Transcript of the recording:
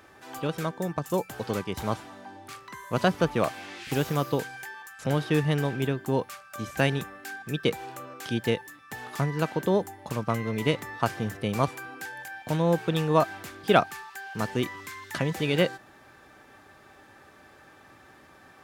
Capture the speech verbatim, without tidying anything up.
広島コンパスをお届けします。私たちは広島とその周辺の魅力を実際に見て、聞いて、感じたことをこの番組で発信しています。このオープニングは平、松井、上重で